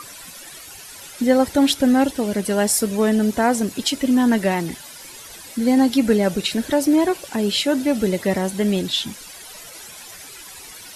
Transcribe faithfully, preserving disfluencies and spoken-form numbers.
Дело в том, что Мёртл родилась с удвоенным тазом и четырьмя ногами. Две ноги были обычных размеров, а еще две были гораздо меньше.